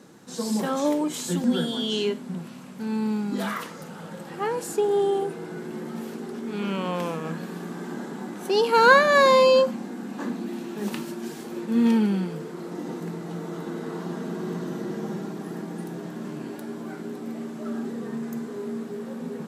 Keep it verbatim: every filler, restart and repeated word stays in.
So sweet. Mm. Cassie. Mm. Say hi. Mm.